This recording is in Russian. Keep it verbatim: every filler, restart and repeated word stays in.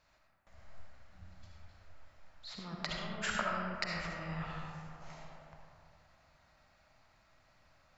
Смотрешка ТВ.